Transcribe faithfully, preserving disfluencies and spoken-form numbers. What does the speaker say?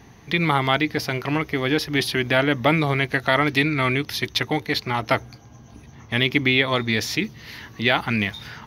Covid महामारी के संक्रमण की वजह से विश्वविद्यालय बंद होने के कारण जिन नवनियुक्त शिक्षकों के स्नातक यानी कि बीए और बीएससी या अन्य